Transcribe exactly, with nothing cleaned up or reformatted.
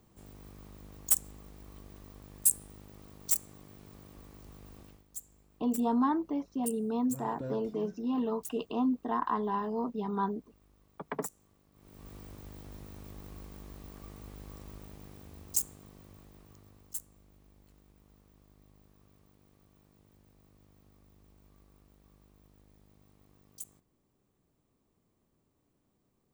El diamante se alimenta del deshielo que entra al lago Diamante.